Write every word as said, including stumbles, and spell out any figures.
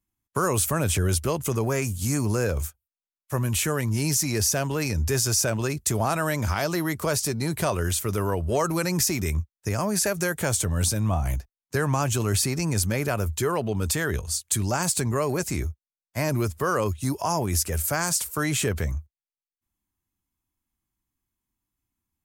Burrow's furniture is built for the way you live. From ensuring easy assembly and disassembly to honoring highly requested new colors for their award-winning seating, they always have their customers in mind. Their modular seating is made out of durable materials to last and grow with you. And with Burrow, you always get fast, free shipping.